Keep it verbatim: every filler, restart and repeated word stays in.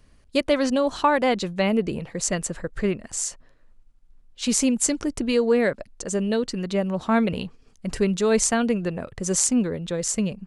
Yet there was no hard edge of vanity in her sense of her prettiness. She seemed simply to be aware of it as a note in the general harmony, and to enjoy sounding the note as a singer enjoys singing.